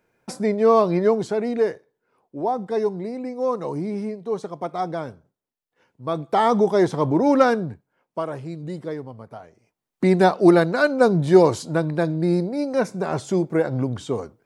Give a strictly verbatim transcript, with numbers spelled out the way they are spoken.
ninyo ang inyong sarili. Huwag kayong lilingon o hihinto sa kapatagan. Magtago kayo sa kaburulan para hindi kayo mamatay. Pinaulanan ng Diyos ng nangniningas na asupre ang lungsod.